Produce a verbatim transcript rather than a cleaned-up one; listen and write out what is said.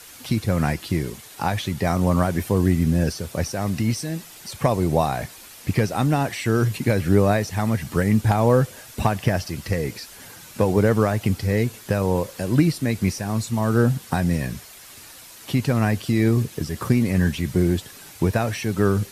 Ketone I Q. I actually downed one right before reading this. So if I sound decent, it's probably why. Because I'm not sure if you guys realize how much brain power podcasting takes. But whatever I can take that will at least make me sound smarter, I'm in. Ketone I Q is a clean energy boost without sugar